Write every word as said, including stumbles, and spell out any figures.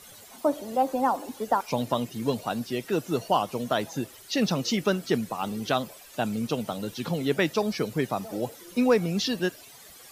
或许应该先让我们知道。双方提问环节各自话中带刺，现场气氛剑拔弩张。但民众党的指控也被中选会反驳，因为民视的